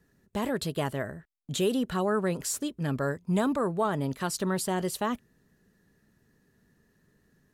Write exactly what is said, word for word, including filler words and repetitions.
better together. J D Power ranks Sleep Number number one in customer satisfaction.